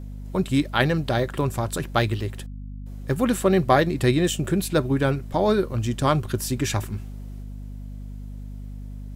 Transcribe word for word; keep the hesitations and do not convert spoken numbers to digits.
und je einem Diaclone-Fahrzeug beigelegt. Er wurde von den beiden italienischen Künstlerbrüdern Paul und Giton Brizzi geschaffen.